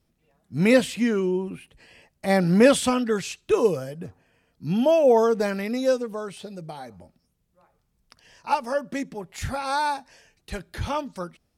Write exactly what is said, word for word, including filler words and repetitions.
misused, and misunderstood more than any other verse in the Bible. I've heard people try to comfort